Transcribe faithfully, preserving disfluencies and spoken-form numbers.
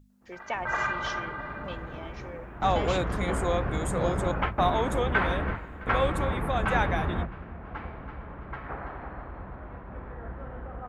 是假期是每年是哦，我有听说，比如说欧洲，啊，欧洲你们你们欧洲一放假感觉。